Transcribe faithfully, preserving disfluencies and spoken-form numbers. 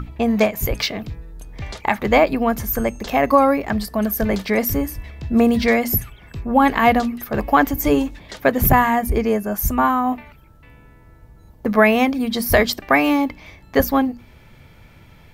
in that section. After that, you want to select the category. I'm just going to select dresses, mini dress, one item. For the quantity, for the size, it is a small. The brand, you just search the brand. This one,